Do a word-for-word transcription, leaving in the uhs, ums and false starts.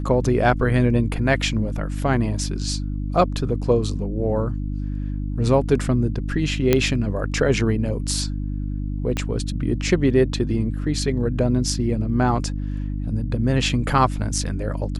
difficulty apprehended in connection with our finances up to the close of the war resulted from the depreciation of our treasury notes, which was to be attributed to the increasing redundancy and amount and the diminishing confidence in their ultimate